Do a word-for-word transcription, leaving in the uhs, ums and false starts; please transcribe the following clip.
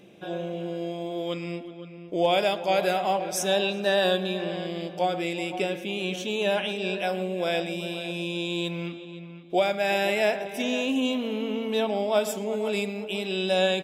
ولقد أرسلنا من قبلك في شيع الأولين وما يأتيهم من رسول إلا